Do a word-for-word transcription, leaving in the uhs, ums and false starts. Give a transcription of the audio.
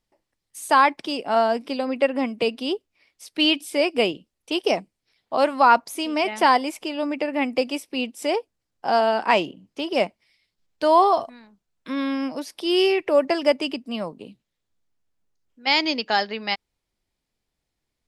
साठ की अ, किलोमीटर घंटे की स्पीड से गई, ठीक है, और वापसी ठीक में है। चालीस किलोमीटर घंटे की स्पीड से अ, आई, ठीक है, तो हम्म। उम, उसकी टोटल गति कितनी होगी? मैं नहीं निकाल रही मैं।